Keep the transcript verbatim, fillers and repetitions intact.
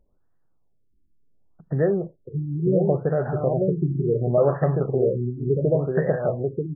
زي المخاطرات بتاعت هم أول خمسة كده مش فاكر قبل كده